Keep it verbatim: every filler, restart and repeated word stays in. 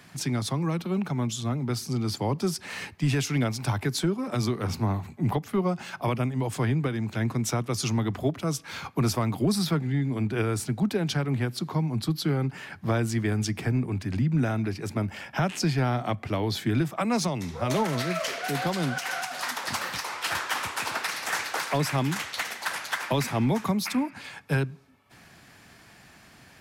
Singer-Songwriterin, kann man so sagen, im besten Sinne des Wortes, die ich ja schon den ganzen Tag jetzt höre. Also erstmal im Kopfhörer, aber dann eben auch vorhin bei dem kleinen Konzert, was du schon mal geprobt hast. Und es war ein großes Vergnügen und es äh, ist eine gute Entscheidung, herzukommen und zuzuhören, weil Sie werden sie kennen und lieben lernen. Vielleicht erstmal ein herzlicher Applaus für Liv Andersson. Hallo, willkommen. Aus, Ham- Aus Hamburg kommst du. Äh,